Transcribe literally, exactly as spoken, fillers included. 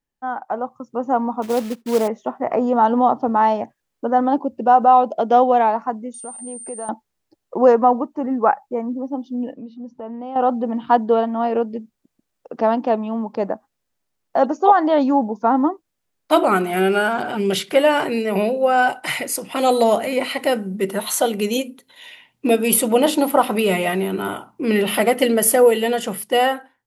الخص مثلا محاضرات دكتوره يشرح لي اي معلومه واقفه معايا، بدل ما انا كنت بقى بقعد ادور على حد يشرح لي وكده، وموجود طول الوقت. يعني انت مثلا مش مش مستنيه رد من حد، ولا ان هو يرد كمان كام يوم وكده. آه، بس طبعا ليه عيوبه، فاهمه. طبعا يعني انا المشكله ان هو سبحان الله اي حاجه بتحصل جديد ما بيسيبوناش نفرح بيها. يعني انا من الحاجات المساوئ اللي انا شفتها